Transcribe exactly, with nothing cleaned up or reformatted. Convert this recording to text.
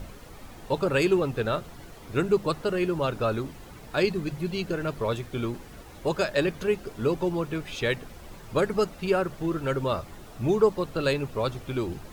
ఒక రైలు వంతెన, రెండు కొత్త రైలు మార్గాలు, ఐదు విద్యుదీకరణ ప్రాజెక్టులు, ఒక electric locomotive shed, బఢ్ Bakhtiyar poor నడుమ మూడో కొత్త లైను ప్రాజెక్టులు